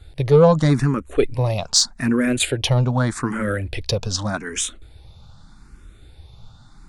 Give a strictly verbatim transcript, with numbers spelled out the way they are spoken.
The girl gave him a quick glance, and Ransford turned away from her and picked up his letters.